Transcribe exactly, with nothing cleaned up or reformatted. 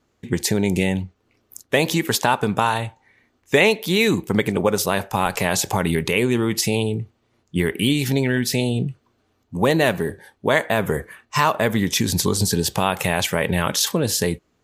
for tuning in. Thank you for stopping by. Thank you for making the What is Life podcast a part of your daily routine, your evening routine, whenever, wherever, however you're choosing to listen to this podcast right now. I just want to say